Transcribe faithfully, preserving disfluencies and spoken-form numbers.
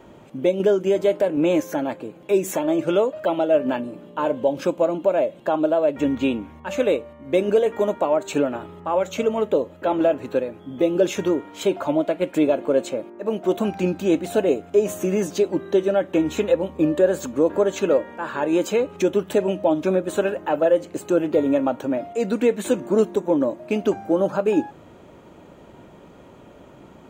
বেঙ্গল দিয়ে যায় তার মেয়ে সানাকে। এই সানাই হলো কামালার নানি, আর বংশ পরম্পরায় কামলাও একজন জিন। আসলে বেঙ্গলের কোনো পাওয়ার ছিল না, পাওয়ার ছিল মূলত কামলার ভিতরে। বেঙ্গল শুধু সেই ক্ষমতাকে ট্রিগার করেছে। এবং প্রথম তিনটি এপিসোডে এই সিরিজ যে উত্তেজনা, টেনশন এবং ইন্টারেস্ট গ্রো করেছিল তা হারিয়েছে চতুর্থ এবং পঞ্চম এপিসোডের অ্যাভারেজ স্টোরি টেলিং এর মাধ্যমে। এই দুটো এপিসোড গুরুত্বপূর্ণ, কিন্তু কোনোভাবেই